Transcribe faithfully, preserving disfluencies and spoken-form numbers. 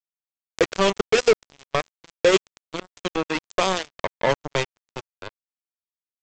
Accountability must be baked into the design of automation systems.